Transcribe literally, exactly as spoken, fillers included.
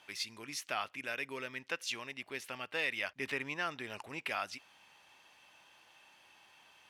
ai singoli stati la regolamentazione di questa materia, determinando in alcuni casi